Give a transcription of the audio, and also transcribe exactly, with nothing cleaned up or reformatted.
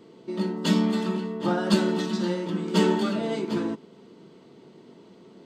Why don't you take me away?